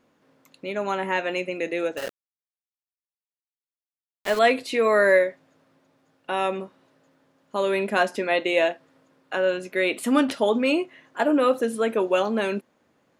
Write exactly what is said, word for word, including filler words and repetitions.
You don't want to have anything to do with it. I liked your um, Halloween costume idea. I thought it was great. Someone told me, I don't know if this is like a well-known